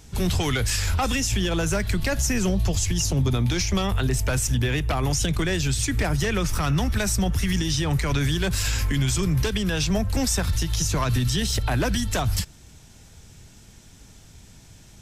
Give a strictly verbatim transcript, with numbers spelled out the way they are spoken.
Contrôle. À Bressuire, la Z A C quatre saisons poursuit son bonhomme de chemin. L'espace libéré par l'ancien collège Supervielle offre un emplacement privilégié en cœur de ville, une zone d'aménagement concertée qui sera dédiée à l'habitat.